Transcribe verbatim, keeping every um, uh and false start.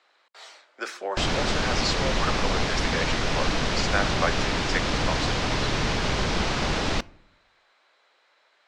The force also has a small criminal investigation department staffed by two detective constables.